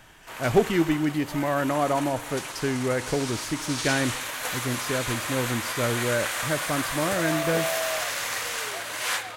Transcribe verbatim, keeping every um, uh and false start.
Uh, Hookie will be with you tomorrow night. I'm off it to uh, call the Sixers game against South East Melbourne. So uh, have fun tomorrow and... Uh,